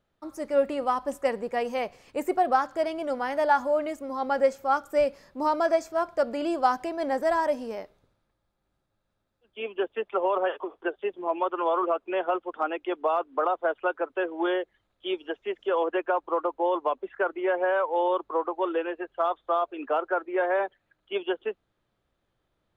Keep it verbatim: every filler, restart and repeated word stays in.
Security वापस कर दी गई है। इसी पर बात करेंगे नुमाइंदा लाहौर न्यूज़ मोहम्मद अशफाक से। मोहम्मद अशफाक, तब्दीली वाकई में नजर आ रही है? Chief justice Lahore high court justice Mohammad Anwarul हक ने हल्फ उठाने के बाद बड़ा फैसला करते हुए चीफ जस्टिस के ओहदे का प्रोटोकॉल वापस कर दिया है और प्रोटोकॉल लेने से साफ साफ इनकार कर दिया है। Chief justice